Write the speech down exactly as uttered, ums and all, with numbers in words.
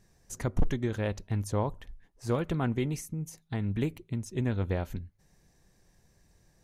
das kaputte Gerät entsorgt, sollte man wenigstens einen Blick ins Innere werfen.